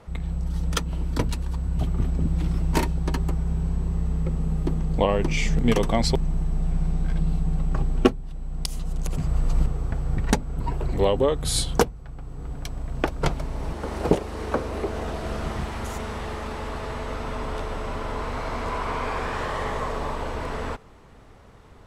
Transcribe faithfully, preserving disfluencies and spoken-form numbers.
Large middle console. Glove box.